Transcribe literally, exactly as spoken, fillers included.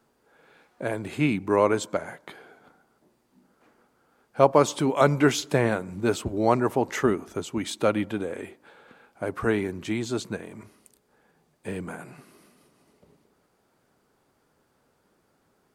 and he brought us back. Help us to understand this wonderful truth as we study today. I pray in Jesus' name, amen.